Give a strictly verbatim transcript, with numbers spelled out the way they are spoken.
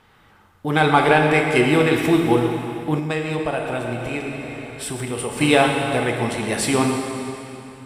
Un alma grande que vio en el fútbol un medio para transmitir su filosofía de reconciliación